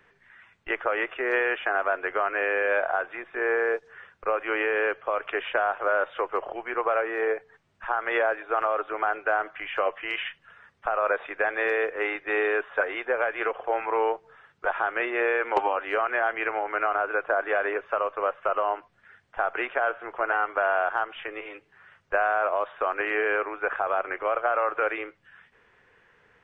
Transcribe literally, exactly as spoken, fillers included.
یکایک شنوندگان عزیز رادیوی پارک شهر و صبح خوبی رو برای همه عزیزان آرزومندم. پیشاپیش فرارسیدن عید سعید قدیر و خم رو و همه موالیان امیرالمؤمنان حضرت علی علیه السلام تبریک عرض میکنم و همچنین در آستانه روز خبرنگار قرار داریم.